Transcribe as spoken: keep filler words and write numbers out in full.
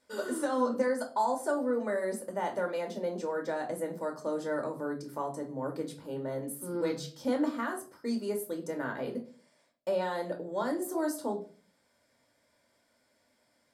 So there's also rumors that their mansion in Georgia is in foreclosure over defaulted mortgage payments, mm. which Kim has previously denied. And one source told